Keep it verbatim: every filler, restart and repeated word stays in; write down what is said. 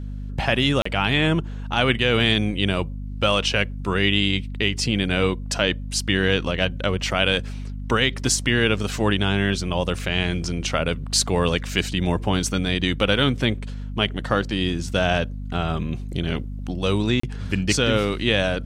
petty like I am, I would go in, you know, Belichick, Brady, eighteen and oh type spirit. Like I, I would try to break the spirit of the 49ers and all their fans and try to score like fifty more points than they do. But I don't think Mike McCarthy is that, um, you know, lowly. Vindictive. So, yeah,